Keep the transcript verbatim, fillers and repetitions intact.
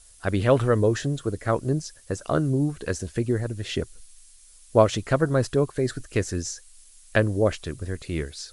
I beheld her emotions with a countenance as unmoved as the figurehead of a ship, while she covered my stoic face with kisses and washed it with her tears.